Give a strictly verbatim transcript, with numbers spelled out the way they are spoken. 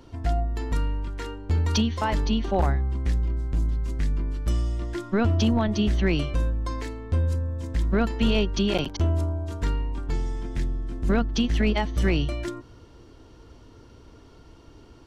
d five d four, rook d one d three, rook b eight d eight, rook d three f three,